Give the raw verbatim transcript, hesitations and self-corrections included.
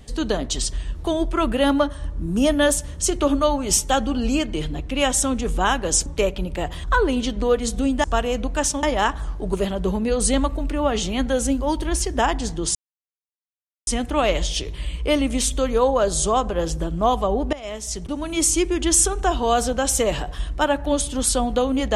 estudantes. Com o programa, Minas se tornou o estado líder na criação de vagas técnicas, além de dores do Indaiá para a educação. O governador Romeu Zema cumpriu agendas em outras cidades do Centro-Oeste. Ele vistoriou as obras da nova U B S do município de Santa Rosa da Serra para a construção da unidade